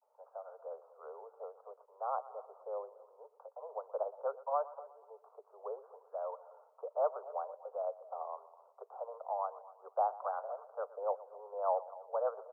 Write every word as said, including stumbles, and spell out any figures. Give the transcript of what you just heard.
and some of it goes through, so, so it's not necessarily unique to anyone, but I, there are some unique situations, though, to everyone that, um, depending on your background, I don't care if male, female, whatever the